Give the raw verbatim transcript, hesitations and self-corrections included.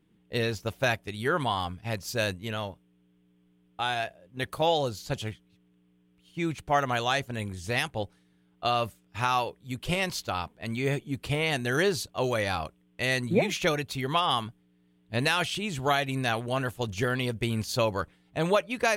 is the fact that your mom had said, you know, uh, Nicole is such a huge part of my life and an example of how you can stop and you you can. There is a way out. And yeah. you showed it to your mom, and now she's riding that wonderful journey of being sober. And what you guys